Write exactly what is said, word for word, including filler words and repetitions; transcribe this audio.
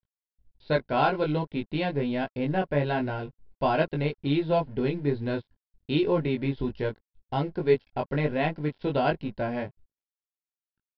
ਸਰਕਾਰ ਵੱਲੋਂ ਕੀਤੀਆਂ ਗਈਆਂ ਇਨ੍ਹਾਂ ਪਹਿਲਾਂ ਨਾਲ ਭਾਰਤ ਨੇ ease of doing business E O D B ਸੂਚਕ ਅੰਕ ਵਿੱਚ ਆਪਣੇ ਰੈਂਕ ਵਿੱਚ ਸੁਧਾਰ ਕੀਤਾ ਹੈ।